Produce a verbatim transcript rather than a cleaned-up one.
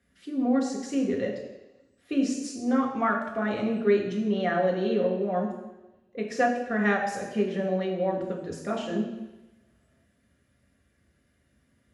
Few more succeeded it, feasts not marked by any great geniality or warmth, except perhaps occasionally warmth of discussion.